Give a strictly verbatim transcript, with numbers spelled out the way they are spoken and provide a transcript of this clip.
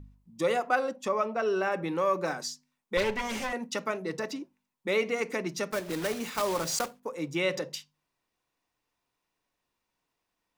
joyaɓal cowangal laabi nogas, ɓeyde hen capanɗe tati, ɓeyde kadi capanɗe nayi hawra sappo e jeetati.